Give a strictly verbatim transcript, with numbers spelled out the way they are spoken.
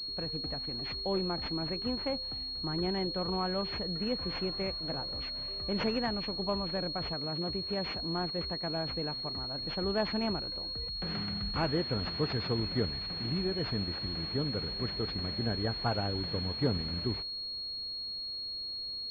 precipitaciones. Hoy máximas de quince, mañana en torno a los diecisiete grados. Enseguida nos ocupamos de repasar las noticias más destacadas de la jornada. Te saluda Sonia Maroto. A D Transpose Soluciones, líderes en distribución de repuestos y maquinaria para automoción e industria.